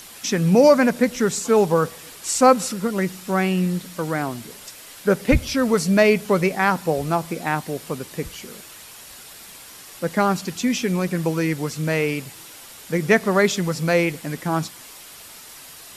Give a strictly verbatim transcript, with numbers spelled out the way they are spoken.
more than a picture of silver subsequently framed around it. The picture was made for the apple, not the apple for the picture. The Constitution, Lincoln believed, was made, the Declaration was made, and the Constitution